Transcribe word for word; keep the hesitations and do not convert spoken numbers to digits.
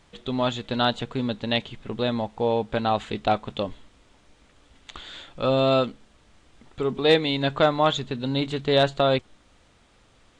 tu možete naći ako imate nekih problema oko OpenAlpha i tako to. Uh, problemi na koje možete da nađete jeste ovaj